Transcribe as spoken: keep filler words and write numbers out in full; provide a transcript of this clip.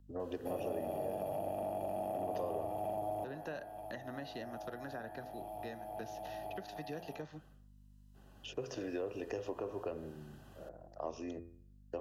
من وجهة نظري المطالعة. طب انت احنا ماشي ما اتفرجناش على كافو جامد، بس شفت فيديوهات لكافو؟ شفت فيديوهات لكافو. كافو كان عظيم.